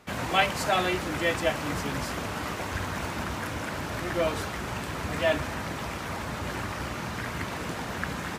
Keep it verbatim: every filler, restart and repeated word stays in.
Mike Stalley from J T Atkinson's. Here goes again.